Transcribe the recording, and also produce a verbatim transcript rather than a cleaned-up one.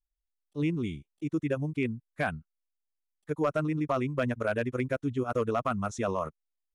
Lin Li, itu tidak mungkin, kan? Kekuatan Lin Li paling banyak berada di peringkat tujuh atau delapan Martial Lord.